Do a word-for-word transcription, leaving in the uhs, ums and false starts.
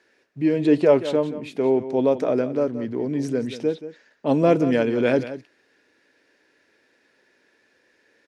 Bir önceki akşam işte o Polat Alemdar mıydı? Onu izlemişler. Anlardım yani böyle her